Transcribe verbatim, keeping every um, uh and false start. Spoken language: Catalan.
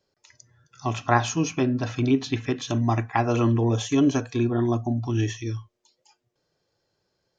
Els braços, ben definits i fets amb marcades ondulacions equilibren la composició.